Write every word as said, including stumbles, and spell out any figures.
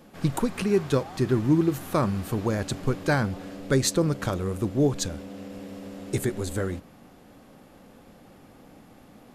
He quickly adopted a rule of thumb for where to put down based on the colour of the water. If it was very